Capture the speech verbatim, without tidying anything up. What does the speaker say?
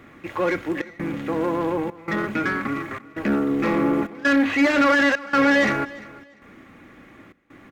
corpulento. Un anciano venerable